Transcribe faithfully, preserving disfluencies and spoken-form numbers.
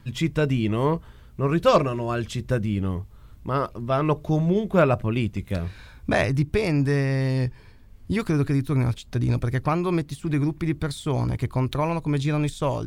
il cittadino non ritornano al cittadino, ma vanno comunque alla politica. Beh, dipende. Io credo che ritorni al cittadino, perché quando metti su dei gruppi di persone che controllano come girano i soldi,